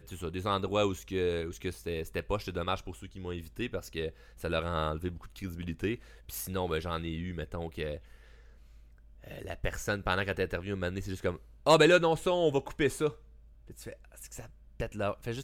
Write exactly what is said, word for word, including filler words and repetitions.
C'est ça, des endroits où, ce que, où ce que c'était, c'était pas, c'était dommage pour ceux qui m'ont invité parce que ça leur a enlevé beaucoup de crédibilité. Puis sinon, ben, j'en ai eu, mettons que euh, la personne, pendant qu'elle t'interviewe, un moment donné, c'est juste comme « Ah, ben là, non, ça, on va couper ça. » Puis tu fais « Ah, c'est que ça pète là. » Fait juste